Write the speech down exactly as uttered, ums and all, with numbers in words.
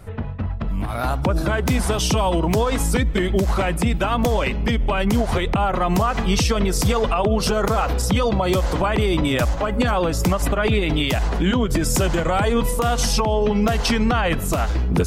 Подходи за шаурмой, сытый уходи домой. Ты понюхай аромат, еще не съел, а уже рад. Съел мое творение, поднялось настроение. Люди собираются, шоу начинается.